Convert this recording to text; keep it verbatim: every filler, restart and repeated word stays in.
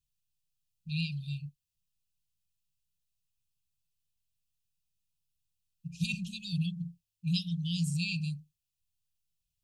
جميل جميل. اتنين كيلو وربع؟ لا والله ازاي ده؟